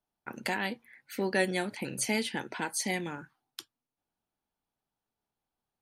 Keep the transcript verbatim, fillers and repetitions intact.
行街，附近有停車場泊車嗎